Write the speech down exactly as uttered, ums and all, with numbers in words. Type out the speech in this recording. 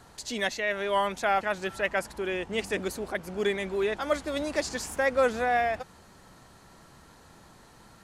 Wcina się, wyłącza, każdy przekaz, który nie chce go słuchać, z góry neguje. A może to wynikać też z tego, że